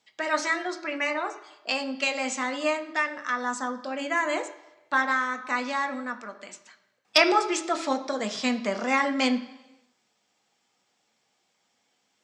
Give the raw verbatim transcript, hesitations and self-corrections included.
pero sean los primeros en que les avientan a las autoridades para callar una protesta. Hemos visto fotos de gente realmente